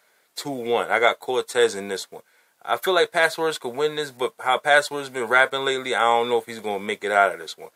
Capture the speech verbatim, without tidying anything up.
two one. I got Cortez in this one. I feel like Passwords could win this, but how Passwords been rapping lately, I don't know if he's going to make it out of this one.